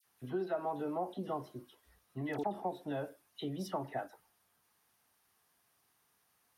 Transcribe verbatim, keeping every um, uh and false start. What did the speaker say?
Deux amendements identiques, numéros cent trente-neuf et huit cent quatre.